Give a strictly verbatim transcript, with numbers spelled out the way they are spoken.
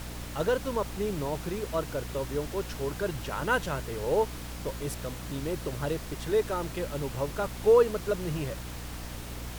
अगर तुम अपनी नौकरी और कर्तव्यों को छोड़कर जाना चाहते हो, तो इस कंपनी में तुम्हारे पिछले काम के अनुभव का कोई मतलब नहीं है।